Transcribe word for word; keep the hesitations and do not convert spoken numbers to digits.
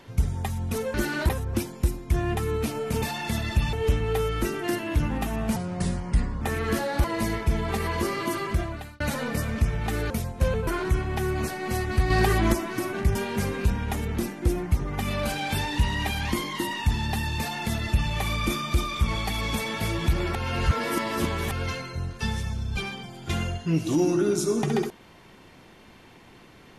दूर जुल्फ